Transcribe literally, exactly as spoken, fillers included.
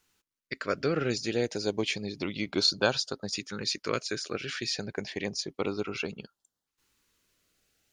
Эквадор разделяет озабоченность других государств относительно ситуации, сложившейся на Конференции по разоружению.